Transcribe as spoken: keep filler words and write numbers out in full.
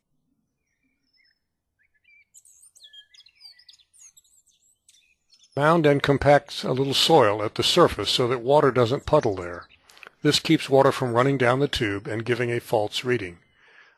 Mound then compacts a little soil at the surface so that water doesn't puddle there. This keeps water from running down the tube and giving a false reading.